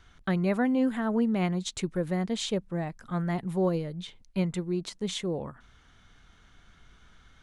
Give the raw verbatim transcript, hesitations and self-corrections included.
I never knew how we managed to prevent a shipwreck on that voyage and to reach the shore.